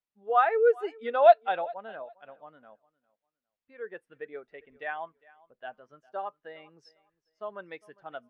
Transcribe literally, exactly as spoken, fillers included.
Why was it? You know what? I don't want to know. I don't want to know. Peter gets the video taken down, but that doesn't stop things. Someone makes a ton of